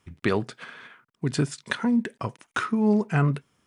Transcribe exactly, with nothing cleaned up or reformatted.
built, which is kind of cool and